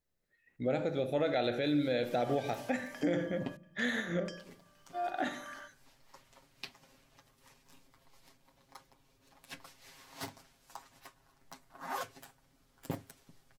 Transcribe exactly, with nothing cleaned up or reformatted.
امبارح كنت بتفرج على فيلم بتاع بوحة.